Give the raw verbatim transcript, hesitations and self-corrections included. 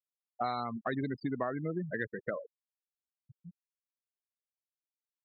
Um, are you going to see the Barbie movie? I guess I tell it.